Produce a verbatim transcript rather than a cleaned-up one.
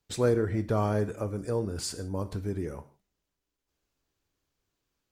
Years later he died of an illness in Montevideo.